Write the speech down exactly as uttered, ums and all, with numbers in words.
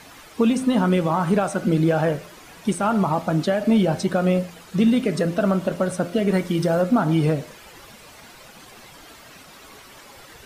Police ने हमें वहां हिरासत में लिया है। किसान महापंचायत ने याचिका में दिल्ली के जंतर मंतर पर सत्याग्रह की इजाज़त मांगी है।